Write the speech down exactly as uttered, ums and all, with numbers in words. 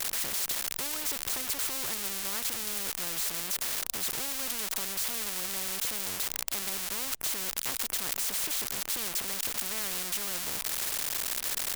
Always a plentiful and inviting meal at Roselands was already upon the table when they returned, and they brought to its appetite sufficiently too to make it very enjoyable.